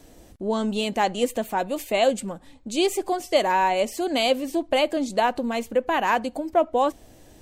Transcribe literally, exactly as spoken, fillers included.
O ambientalista Fábio Feldman disse considerar Aécio Neves o pré-candidato mais preparado e com propósito